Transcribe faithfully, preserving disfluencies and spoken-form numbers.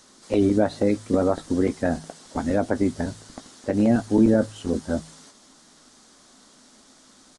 Ell va ser qui va descobrir que, quan era petita, tenia oïda absoluta.